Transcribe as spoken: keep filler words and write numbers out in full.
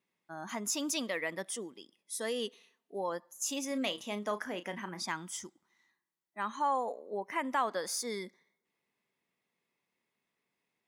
呃很亲近的人的助理，所以我其实每天都可以跟他们相处。然后我看到的是